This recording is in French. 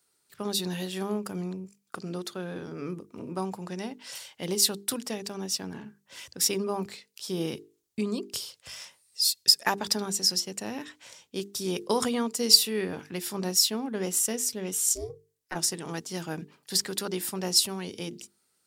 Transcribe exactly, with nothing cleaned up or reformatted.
Dans une région comme, une, comme d'autres euh, banques qu'on connaît, elle est sur tout le territoire national. Donc, c'est une banque qui est unique, appartenant à ses sociétaires, et qui est orientée sur les fondations, le S S, le S I. Alors, c'est, on va dire, euh, tout ce qui est autour des fondations et, et